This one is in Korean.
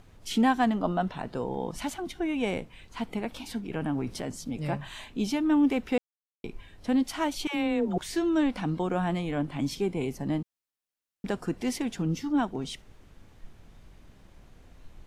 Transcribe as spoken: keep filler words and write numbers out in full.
지나가는 것만 봐도 사상 초유의 사태가 계속 일어나고 있지 않습니까? 네. 이재명 대표의 저는 사실 목숨을 담보로 하는 이런 단식에 대해서는 더 그 뜻을 존중하고 싶